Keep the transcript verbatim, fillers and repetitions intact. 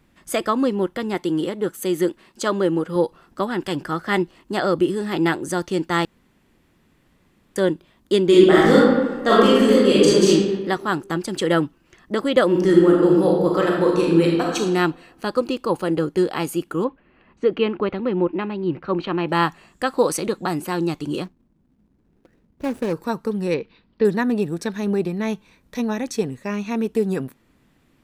Sẽ có mười một căn nhà tình nghĩa được xây dựng cho mười một hộ có hoàn cảnh khó khăn, nhà ở bị hư hại nặng do thiên tai. Sơn, Yên Định, Ba Thước, tổng kinh phí thực hiện chương trình là khoảng tám trăm triệu đồng, được huy động từ nguồn ủng hộ của câu lạc bộ thiện nguyện Bắc Trung Nam và công ty cổ phần đầu tư i giê Group. Dự kiến cuối tháng mười một năm hai nghìn không trăm hai mươi ba, các hộ sẽ được bàn giao nhà tình nghĩa. Theo Sở Khoa học Công nghệ, từ năm hai nghìn không trăm hai mươi đến nay, Thanh Hóa đã triển khai hai mươi tư nhiệm vụ